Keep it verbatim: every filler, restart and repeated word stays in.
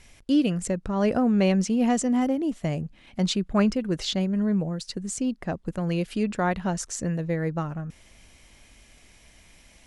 "Eating," said Polly. "Oh, Mamsie, he hasn't had anything." And she pointed with shame and remorse to the seed cup with only a few dried husks in the very bottom.